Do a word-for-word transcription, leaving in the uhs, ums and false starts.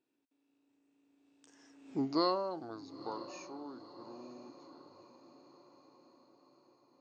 дамы с большой грудью